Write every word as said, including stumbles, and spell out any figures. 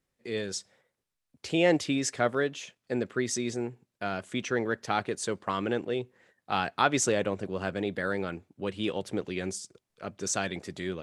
is T N T's coverage in the preseason, uh, featuring Rick Tocchet so prominently. Uh, obviously, I don't think we'll have any bearing on what he ultimately ends up deciding to do. Like,